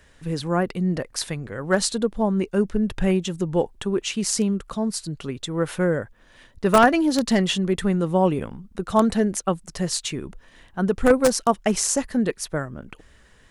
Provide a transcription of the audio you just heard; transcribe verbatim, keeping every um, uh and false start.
His right index finger rested upon the opened page of the book to which he seemed constantly to refer, dividing his attention between the volume, the contents of the test tube, and the progress of a second experiment.